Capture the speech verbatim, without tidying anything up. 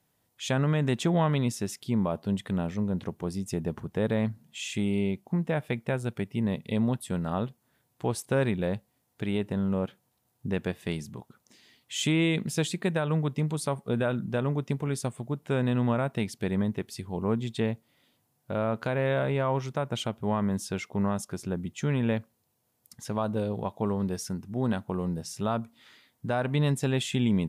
și anume de ce oamenii se schimbă atunci când ajung într-o poziție de putere și cum te afectează pe tine emoțional postările prietenilor de pe Facebook. Și să știi că de-a lungul, timpul s-au, de-a, de-a lungul timpului s-au făcut nenumărate experimente psihologice uh, care i-au ajutat așa pe oameni să-și cunoască slăbiciunile, să vadă acolo unde sunt buni, acolo unde slabi, dar bineînțeles și limitele.